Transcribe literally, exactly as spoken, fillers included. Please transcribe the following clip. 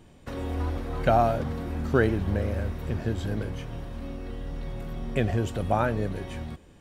God created man in his image, in his divine image.